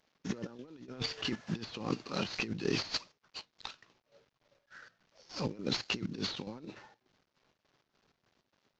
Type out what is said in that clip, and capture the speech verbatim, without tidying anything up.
but I'm gonna just skip this one. I'll skip this. I'm gonna skip this one.